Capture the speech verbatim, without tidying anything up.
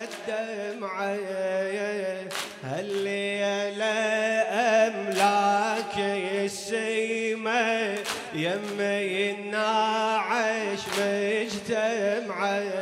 الدمعة هالليلة أملاك السيمة يمي الناعش مجتمعة.